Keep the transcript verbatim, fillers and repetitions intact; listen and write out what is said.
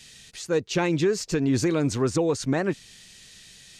The changes to New Zealand's resource management